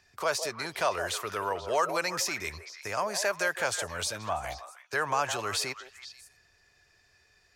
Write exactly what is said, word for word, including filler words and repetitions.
Requested new colors for their award-winning seating. They always have their customers in mind. Their modular seat...